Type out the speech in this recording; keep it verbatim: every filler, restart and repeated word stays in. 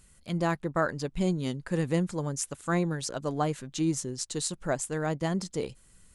in Doctor Barton's opinion, could have influenced the framers of the life of Jesus to suppress their identity.